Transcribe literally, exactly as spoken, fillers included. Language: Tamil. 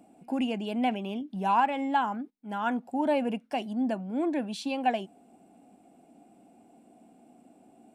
கூறியது என்னவெனில், யாரெல்லாம் நான் கூறவிருக்க இந்த மூன்று விஷயங்களை